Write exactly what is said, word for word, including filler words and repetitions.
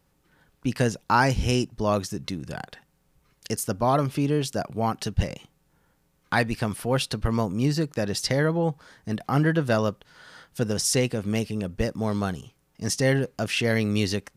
because I hate blogs that do that. It's the bottom feeders that want to pay. I become forced to promote music that is terrible and underdeveloped for the sake of making a bit more money, instead of sharing music